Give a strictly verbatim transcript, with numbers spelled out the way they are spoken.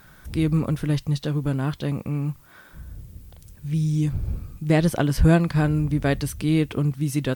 geben und vielleicht nicht darüber nachdenken, wie, wer das alles hören kann, wie weit das geht und wie sie da